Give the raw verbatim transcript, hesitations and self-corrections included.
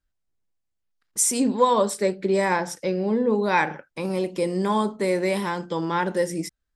Si vos te criás en un lugar en el que no te dejan tomar decisiones,